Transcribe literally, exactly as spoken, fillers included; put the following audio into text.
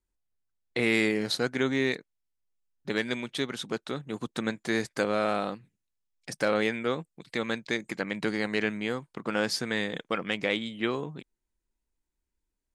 Eh, o sea, creo que depende mucho de presupuesto. Yo justamente estaba, estaba viendo últimamente que también tengo que cambiar el mío, porque una vez se me, bueno, me caí yo